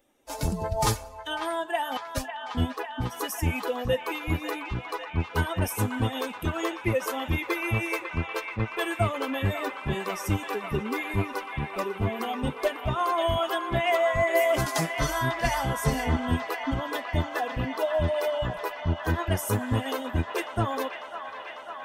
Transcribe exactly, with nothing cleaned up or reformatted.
Abrázame, necesito de ti. Abrázame, que hoy empiezo a vivir. Perdóname, pedacitos de mí. Perdóname, perdóname. Abrázame, no me tengas rencor. Abrázame, di que todo